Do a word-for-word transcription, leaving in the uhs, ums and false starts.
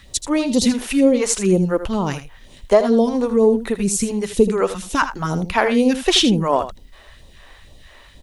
screamed at him furiously in reply. Then along the road could be seen the figure of a fat man carrying a fishing rod.